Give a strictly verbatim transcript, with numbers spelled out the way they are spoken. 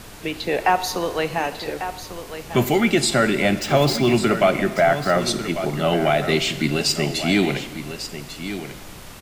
Me too. Absolutely had to. Absolutely had Before we get started, Ann, tell us a little bit about your background so people know why they should be listening to you when it